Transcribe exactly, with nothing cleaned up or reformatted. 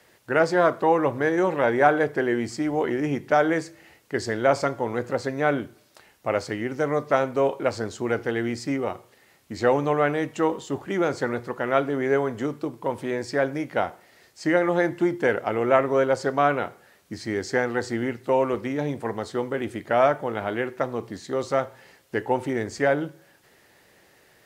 Gracias a todos los medios radiales, televisivos y digitales que se enlazan con nuestra señal para seguir derrotando la censura televisiva. Y si aún no lo han hecho, suscríbanse a nuestro canal de video en YouTube Confidencial Nica. Síganos en Twitter a lo largo de la semana. Y si desean recibir todos los días información verificada con las alertas noticiosas de Confidencial,